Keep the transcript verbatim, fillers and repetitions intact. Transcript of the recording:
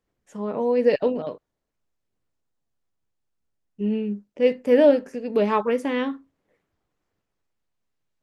Trời ơi rồi ông ở ừ. thế thế rồi cái buổi học đấy sao?